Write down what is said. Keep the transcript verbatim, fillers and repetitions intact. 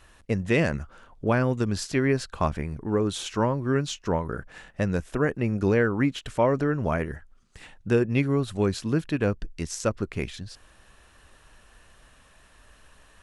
And then, while the mysterious coughing rose stronger and stronger, and the threatening glare reached farther and wider, the Negro's voice lifted up its supplications.